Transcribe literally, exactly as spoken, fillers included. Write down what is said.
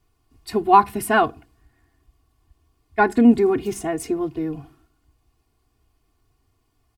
to walk this out. God's going to do what he says he will do.